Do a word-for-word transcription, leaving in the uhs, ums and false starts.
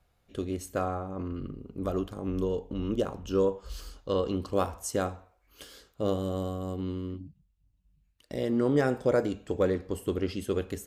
che sta um, valutando un viaggio uh, in Croazia. Um, e non mi ha ancora detto qual è il posto preciso perché